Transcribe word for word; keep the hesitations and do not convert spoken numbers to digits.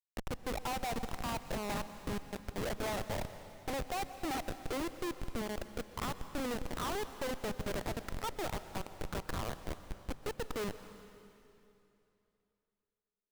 to see all that is hot and not easily available. And it does come out that A T P is actually an allosteric inhibitor of a couple of optical molecules, specifically